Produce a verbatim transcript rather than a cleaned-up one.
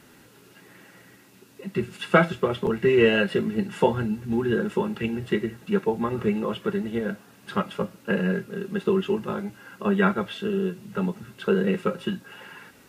Det første spørgsmål, det er simpelthen, får han muligheden, får han pengene til det? De har brugt mange penge også på den her transfer af, med Ståle Solbakken, og Jakobs, der må træde af før tid.